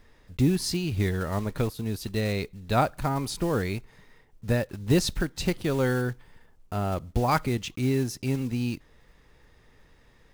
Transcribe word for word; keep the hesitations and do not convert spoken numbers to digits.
do see here on the coastal news today dot com story that this particular uh, blockage is in the